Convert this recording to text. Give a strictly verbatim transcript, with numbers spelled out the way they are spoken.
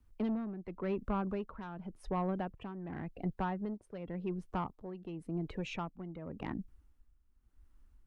In a moment the great Broadway crowd had swallowed up John Merrick, and five minutes later he was thoughtfully gazing into a shop window again.